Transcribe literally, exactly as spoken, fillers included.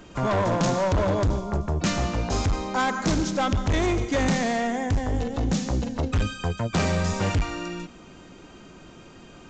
Oh, I couldn't stop thinking.